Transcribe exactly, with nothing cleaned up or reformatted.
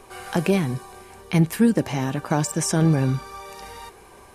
Again, and through the pad across the sunroom.